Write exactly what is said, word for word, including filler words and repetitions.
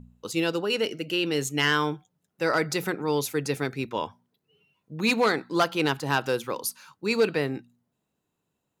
You know, the way that the game is now, there are different rules for different people. We weren't lucky enough to have those rules. We would have been